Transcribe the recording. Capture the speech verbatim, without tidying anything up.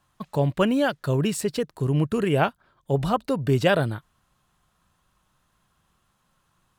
ᱠᱳᱢᱯᱟᱱᱤᱭᱟᱜ ᱠᱟᱹᱣᱰᱤ ᱥᱮᱪᱮᱫ ᱠᱩᱨᱩᱢᱩᱴᱩ ᱨᱮᱭᱟᱜ ᱚᱵᱷᱟᱵᱽ ᱫᱚ ᱵᱮᱡᱟᱨ ᱟᱱᱟᱜ ᱾